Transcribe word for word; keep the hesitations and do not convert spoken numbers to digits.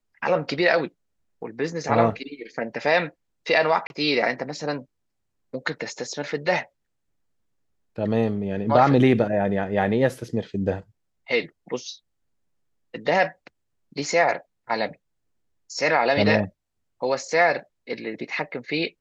عالم كبير قوي، والبيزنس عالم اه. كبير، فانت فاهم. في انواع كتير، يعني انت مثلا ممكن تستثمر في الذهب. تمام، يعني موافق؟ بعمل ايه بقى؟ يعني يعني ايه استثمر في الذهب؟ حلو، بص. الذهب ليه سعر عالمي. السعر العالمي ده تمام. هو السعر اللي بيتحكم فيه